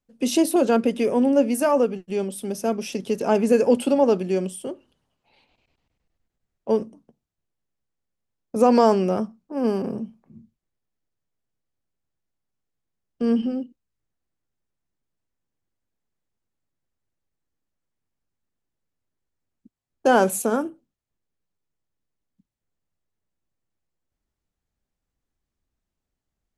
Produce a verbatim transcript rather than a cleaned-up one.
Bir şey soracağım peki. Onunla vize alabiliyor musun? Mesela bu şirket, ay vize oturum alabiliyor musun? O, zamanla. Hmm. Hı hı. Dersen.